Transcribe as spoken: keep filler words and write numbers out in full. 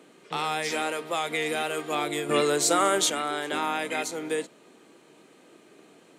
I got a pocket, got a pocket full of sunshine. I got some bitch.